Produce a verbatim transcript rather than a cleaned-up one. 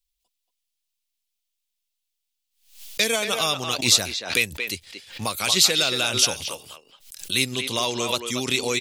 Eräänä aamuna isä, Pentti, makasi selällään sohvalla. Linnut lauloivat juuri oikein.